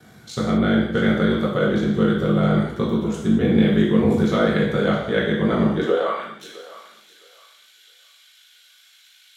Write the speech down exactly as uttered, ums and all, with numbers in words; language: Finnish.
Tässähän näin perjantai-iltapäivisin pyöritellään totutusti menneen viikon uutisaiheita ja jääkiekon M M-kisoja on